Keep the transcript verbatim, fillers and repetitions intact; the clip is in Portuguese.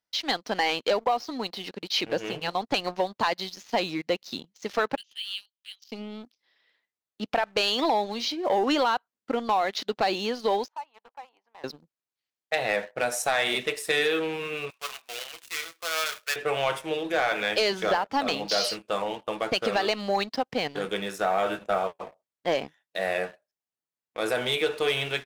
investimento, né? Eu gosto muito de Curitiba, uhum. assim, eu não tenho vontade de sair daqui. Se for pra sair, eu penso em ir pra bem longe, ou ir lá pro norte do país, ou sair do país mesmo. É, pra sair tem que ser um, um bom motivo pra ir pra um ótimo lugar, né? Exatamente. Um lugar assim tão, tão bacana. Tem que valer muito a pena. Organizado e tal. É. É. Mas, amiga, eu tô indo aqui